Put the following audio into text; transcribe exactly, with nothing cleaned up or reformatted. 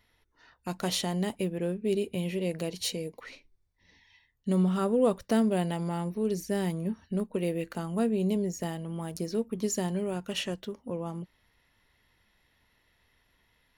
akashana ebiro bibiri enjura egaruke egwe. Nimuhaburwa kutambura na manvuuri zanyu n'okureebeka ngu abaine emizaano mwagyezaho kugizaana orwakashatu orwa